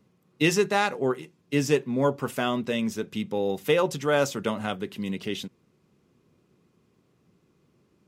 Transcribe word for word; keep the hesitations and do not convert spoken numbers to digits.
Is it that, or is it more profound things that people fail to address or don't have the communication?